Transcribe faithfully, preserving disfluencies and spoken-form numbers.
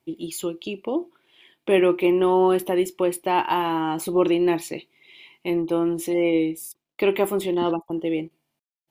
y su equipo, pero que no está dispuesta a subordinarse. Entonces, creo que ha funcionado bastante bien.